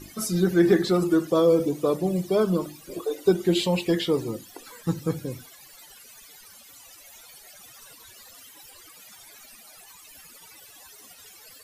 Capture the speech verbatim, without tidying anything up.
si j'ai fait quelque chose de pas, de pas bon ou pas, mais peut-être que je change quelque chose. Ouais.